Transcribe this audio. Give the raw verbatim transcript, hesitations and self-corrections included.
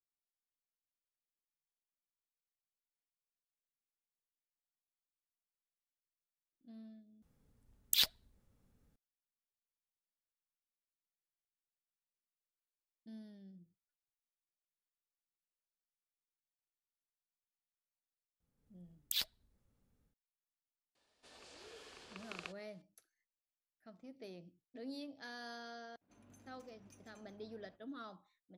Ừm. Ừm. Ừm. Đúng rồi, quên. Không thiếu tiền. Đương nhiên, ờ, sau khi th mình đi du lịch, đúng hông? Mình